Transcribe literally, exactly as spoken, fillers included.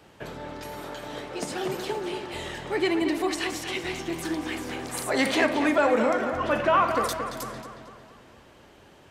He's trying to kill me. We're getting a divorce. I just came back to get some of my things. Oh, you can't believe I would hurt her. I'm a doctor.